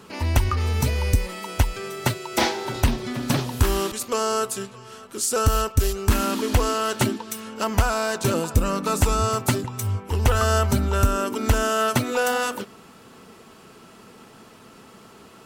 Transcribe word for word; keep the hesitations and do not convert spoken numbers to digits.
Be smarting, cause something got me watching. I might just drunk or something. I'm in love, in love, in love.